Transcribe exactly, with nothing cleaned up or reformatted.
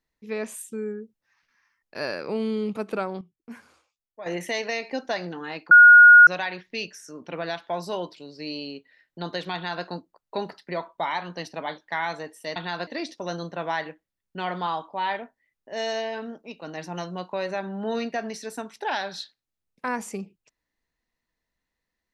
tivesse, ah, um patrão. Pois, essa é a ideia que eu tenho, não é? Que o horário fixo, trabalhares para os outros e não tens mais nada com, com que te preocupar, não tens trabalho de casa, etcétera. Mais nada triste, falando de um trabalho normal, claro. Hum, e quando és dona de uma coisa, há muita administração por trás. Ah, sim.